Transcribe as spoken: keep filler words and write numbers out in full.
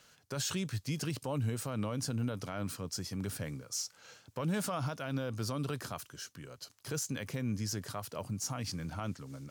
Das schrieb Dietrich Bonhoeffer neunzehnhundertdreiundvierzig im Gefängnis. Bonhoeffer hat eine besondere Kraft gespürt. Christen erkennen diese Kraft auch in Zeichen, in Handlungen.